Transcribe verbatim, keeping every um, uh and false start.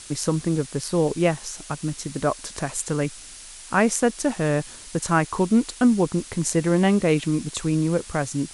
Be something of the sort, yes, admitted the doctor testily. I said to her that I couldn't and wouldn't consider an engagement between you at present,